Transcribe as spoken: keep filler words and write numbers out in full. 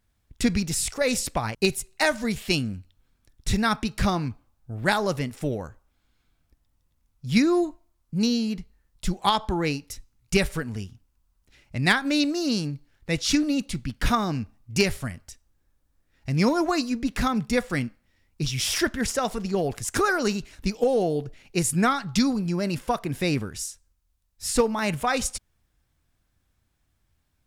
to be disgraced by. It's everything to not become relevant for. You need to operate differently. And that may mean that you need to become different. And the only way you become different is you strip yourself of the old, because clearly the old is not doing you any fucking favors. So my advice to